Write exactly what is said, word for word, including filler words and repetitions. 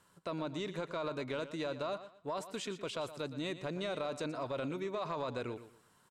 ತಮ್ಮ ದೀರ್ಘಕಾಲದ ಗೆಳತಿಯಾದ ವಾಸ್ತುಶಿಲ್ಪಶಾಸ್ತ್ರಜ್ಞೆ ಧನ್ಯಾ ರಾಜನ್ ಅವರನ್ನು ವಿವಾಹವಾದರು.